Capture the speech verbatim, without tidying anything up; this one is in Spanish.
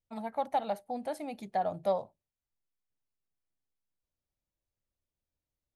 Vamos a cortar las puntas y me quitaron todo.